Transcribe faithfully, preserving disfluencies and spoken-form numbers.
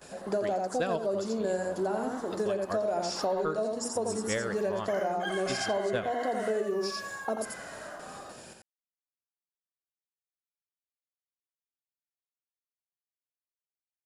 Dodatkowe godziny dla dyrektora szkoły do dyspozycji dyrektora szkoły po to, by już